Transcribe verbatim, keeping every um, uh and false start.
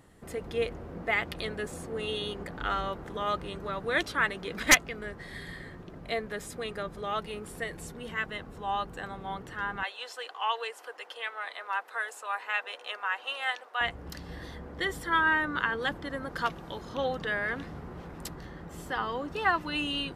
to get back in the swing of vlogging. Well, we're trying to get back in the in the swing of vlogging since we haven't vlogged in a long time. I usually always put the camera in my purse or have it in my hand, but this time I left it in the cup holder. So yeah, we